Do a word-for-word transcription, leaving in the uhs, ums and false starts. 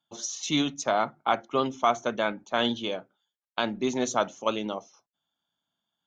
Ceuta had grown faster than Tangier, and business had fallen off.